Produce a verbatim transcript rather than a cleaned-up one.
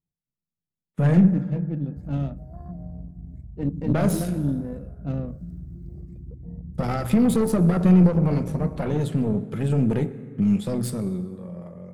فاهم؟ بتحب ال اه ال بس الافلام ال اه ففي مسلسل بقى تاني برضه انا اتفرجت عليه اسمه بريزون بريك. مسلسل